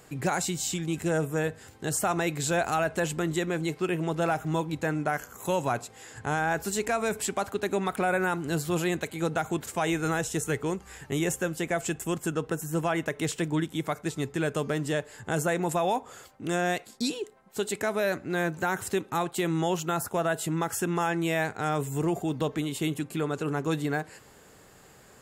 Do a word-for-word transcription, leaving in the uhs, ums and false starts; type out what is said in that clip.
gasić silnik w samej grze, ale też będziemy w niektórych modelach mogli ten dach chować. Co ciekawe, w przypadku tego McLarena złożenie takiego dachu trwa jedenaście sekund. Jestem ciekaw, czy twórcy doprecyzowali takie szczególiki i faktycznie tyle to będzie zajmowało. I co ciekawe, dach w tym aucie można składać maksymalnie w ruchu do pięćdziesięciu kilometrów na godzinę.